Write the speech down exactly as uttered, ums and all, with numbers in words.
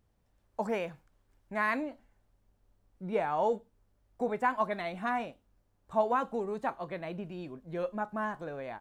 โอเคงั้นเดี๋ยวกูไปจ้างออร์แกไนซ์ให้เพราะว่ากูรู้จักออร์แกไนซ์ดีๆอยู่เยอะมากๆเลยอะ